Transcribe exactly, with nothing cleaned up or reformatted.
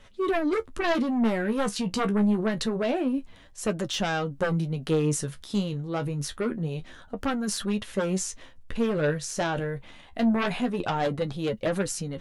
"You don't look bright and merry as you did when you went away," said the child, bending a gaze of keen, loving scrutiny upon the sweet face, paler, sadder, and more heavy-eyed than he had ever seen it